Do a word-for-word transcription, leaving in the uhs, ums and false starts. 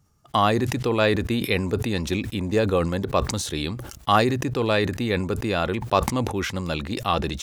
ആയിരത്തി തൊള്ളായിരത്തി എൺപത്തിയഞ്ചിൽ India government പത്മശ്രീയും ആയിരത്തി തൊള്ളായിരത്തി എൺപത്തിയാറിൽ പത്മഭൂഷണും നൽകി ആദരിച്ചു.